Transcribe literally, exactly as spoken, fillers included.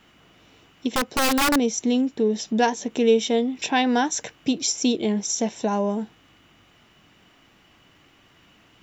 if your problem is linked to blood circulation try musk peach seed and safflower